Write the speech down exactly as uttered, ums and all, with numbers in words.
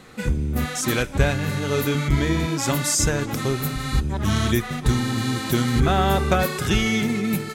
C'est la terre de mes ancêtres, il est toute ma patrie.